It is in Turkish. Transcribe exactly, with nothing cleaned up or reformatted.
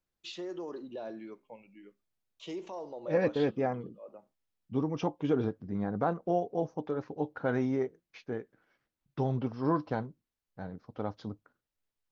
şeye doğru ilerliyor konu diyor. Keyif almamaya Evet evet başladım yani diyordu adam. durumu çok güzel özetledin yani. Ben o o fotoğrafı, o kareyi işte dondururken, yani fotoğrafçılık